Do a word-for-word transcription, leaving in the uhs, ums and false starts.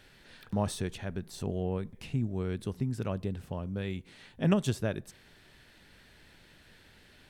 my search habits or keywords or things that identify me. And not just that, it's